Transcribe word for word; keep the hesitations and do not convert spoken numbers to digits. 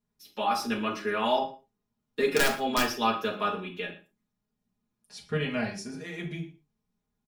It's Boston and Montreal. They could have home ice locked up by the weekend. It's pretty nice. It'd be